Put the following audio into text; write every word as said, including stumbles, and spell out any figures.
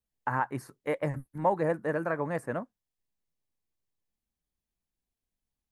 Ajá, y su- e- Smoke es el- era el dragón ese, ¿no?